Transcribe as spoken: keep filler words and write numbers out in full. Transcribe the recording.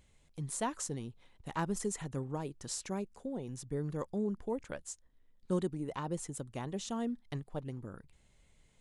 In Saxony, the abbesses had the right to strike coins bearing their own portraits, notably the abbesses of Gandersheim and Quedlinburg.